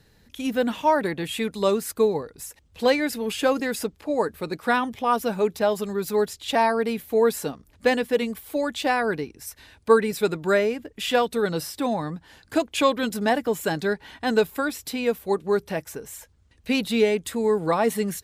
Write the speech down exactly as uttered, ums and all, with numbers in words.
Even harder to shoot low scores. Players will show their support for the Crowne Plaza Hotels and Resorts charity foursome, benefiting four charities: Birdies for the Brave, Shelter in a Storm, Cook Children's Medical Center, and the First Tee of Fort Worth, Texas. P G A Tour rising